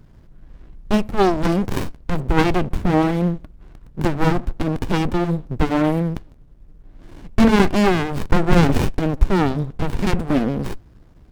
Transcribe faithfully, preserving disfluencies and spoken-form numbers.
Equal length of braided twine, the rope and cable blind. In our ears a rush and pull of headwinds,